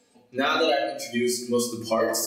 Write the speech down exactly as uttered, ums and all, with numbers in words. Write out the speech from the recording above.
Now that I've introduced most of the parts,